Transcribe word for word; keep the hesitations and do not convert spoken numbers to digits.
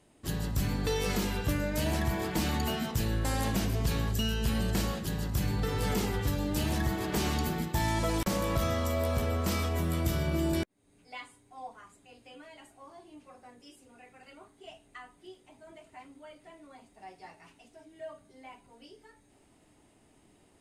El tema de las hojas es importantísimo. Recordemos que aquí es donde está envuelta nuestra yaca. Esto es lo, la cobija